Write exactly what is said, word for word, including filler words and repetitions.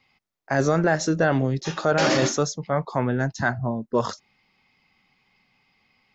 از آن لحظه در محیط کارم احساس می‌کنم کاملا تنها، باختم.